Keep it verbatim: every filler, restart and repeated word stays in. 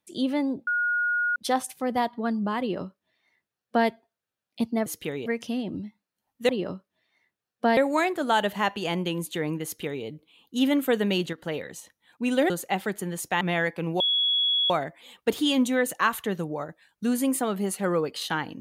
even just for that one barrio. But it never period. came. There, but there weren't a lot of happy endings during this period, even for the major players. We learned those efforts in the Spanish-American War, but he endures after the war, losing some of his heroic shine.